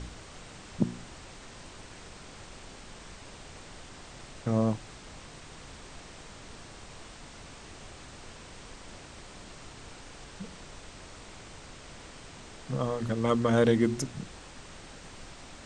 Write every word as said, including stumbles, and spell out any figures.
اه. اه كان لاعب مهاري جدا.